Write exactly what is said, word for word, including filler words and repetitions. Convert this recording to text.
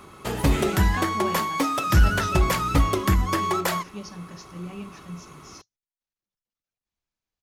En castellà i en francès.